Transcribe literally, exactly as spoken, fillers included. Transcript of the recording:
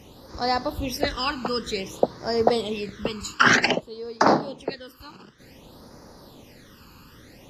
और यहाँ पर फिर से और दो चेयर्स और ये बेंच। तो ये हो चुका है दोस्तों।